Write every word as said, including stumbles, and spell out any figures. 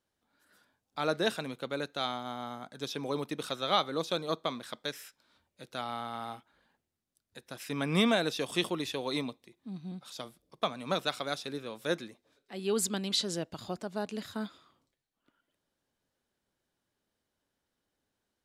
על הדרך אני מקבל את, ה... את זה שהם רואים אותי בחזרה, ולא שאני עוד פעם מחפש את, ה... את הסימנים האלה שהוכיחו לי שרואים אותי. Mm-hmm. עכשיו, עוד פעם, אני אומר, זה החוויה שלי, זה עובד לי. היו זמנים שזה פחות עבד לך?